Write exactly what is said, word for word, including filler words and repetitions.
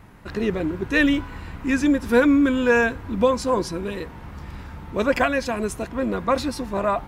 تقريبا، وبالتالي يلزم يتفهم البون سونس هذايا. وهذاك علاش احنا استقبلنا برشا سفراء